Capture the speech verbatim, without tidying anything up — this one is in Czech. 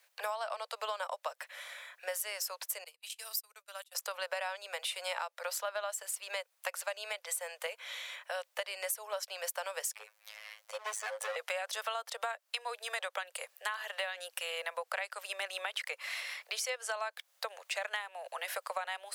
No ale ono to bylo naopak. Mezi soudci nejvyššího soudu byla často v liberální menšině a proslavila se svými takzvanými disenty, tedy nesouhlasnými stanovisky. Ty disenty vyjadřovala třeba i módními doplňky, náhrdelníky nebo krajkovými límečky. Když si je vzala k tomu černému unifikovanému